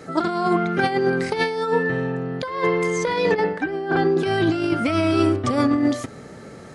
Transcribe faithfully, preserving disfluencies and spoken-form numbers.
Rood en geel, dat zijn de kleuren, jullie weten.